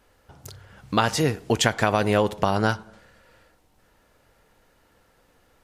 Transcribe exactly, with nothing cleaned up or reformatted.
Máte očakávania od Pána?